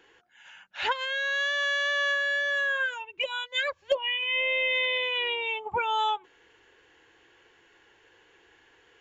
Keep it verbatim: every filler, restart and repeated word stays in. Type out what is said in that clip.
I'm gonna swing from